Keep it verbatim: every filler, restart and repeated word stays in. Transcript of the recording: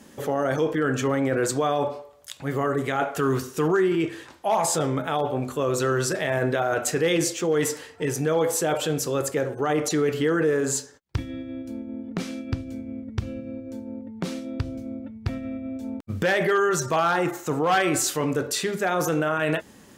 So far, I hope you're enjoying it as well. We've already got through three awesome album closers, and uh, today's choice is no exception, so let's get right to it. Here it is. Beggars by Thrice from the two thousand nine